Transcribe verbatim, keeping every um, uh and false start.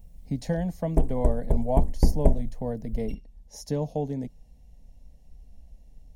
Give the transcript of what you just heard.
He turned from the door and walked slowly toward the gate, still holding the